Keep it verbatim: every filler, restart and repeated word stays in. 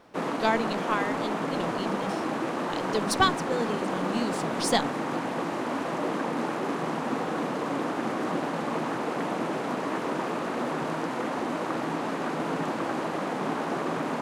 guarding your heart, and, you know, even if uh, the responsibility is on you for yourself.